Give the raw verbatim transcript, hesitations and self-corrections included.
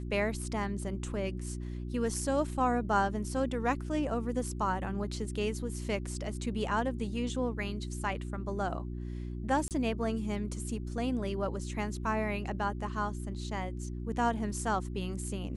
bare stems and twigs. He was so far above and so directly over the spot on which his gaze was fixed as to be out of the usual range of sight from below, thus enabling him to see plainly what was transpiring about the house and sheds, without himself being seen.